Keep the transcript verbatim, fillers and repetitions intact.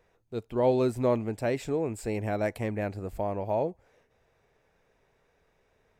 the Throwlers non-invitational and seeing how that came down to the final hole.